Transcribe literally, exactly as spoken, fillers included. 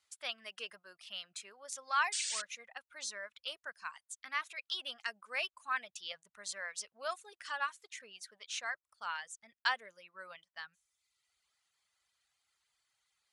thing the Gigaboo came to was a large orchard of preserved apricots, and after eating a great quantity of the preserves, it willfully cut off the trees with its sharp claws and utterly ruined them.